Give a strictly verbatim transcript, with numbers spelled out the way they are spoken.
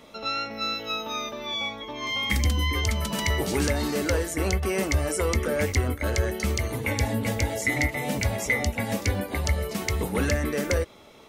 Ukulandelwa izinkinga zoqeda emphakathini. Ukulandelwa izinkinga zoqeda emphakathini. Ukulandelwa